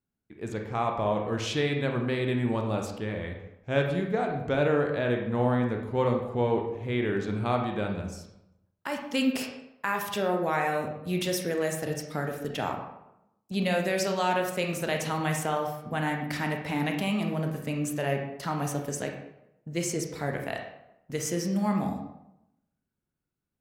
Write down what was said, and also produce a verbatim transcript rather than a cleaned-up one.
is a cop-out, or Shane never made anyone less gay. Have you gotten better at ignoring the quote-unquote haters, and how have you done this? I think after a while, you just realize that it's part of the job. You know, there's a lot of things that I tell myself when I'm kind of panicking, and one of the things that I tell myself is like, this is part of it. This is normal.